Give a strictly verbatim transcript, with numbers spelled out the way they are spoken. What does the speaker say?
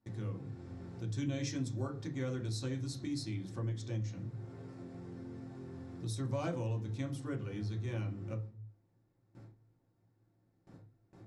The two nations worked together to save the species from extinction. The survival of the Kemp's Ridleys, again,